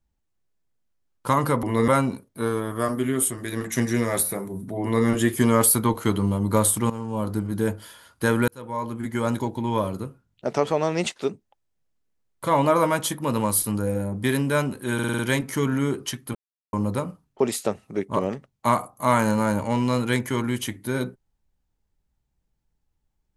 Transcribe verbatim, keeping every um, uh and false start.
Kanka bunları ben e, ben biliyorsun benim üçüncü üniversitem bu. Bundan önceki üniversitede okuyordum ben. Bir gastronomi vardı, bir de devlete bağlı bir güvenlik okulu vardı. Ya tabii sen ondan ne çıktın? Kanka onlardan ben çıkmadım aslında ya. Birinden e, renk körlüğü çıktı sonradan. Polisten büyük A- ihtimalle. a- aynen aynen. Ondan renk körlüğü çıktı.